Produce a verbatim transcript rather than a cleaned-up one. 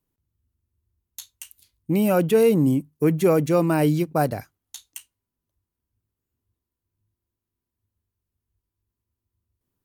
Ní ọjọ́ èní, ojú ọjọ́ máa yí padà.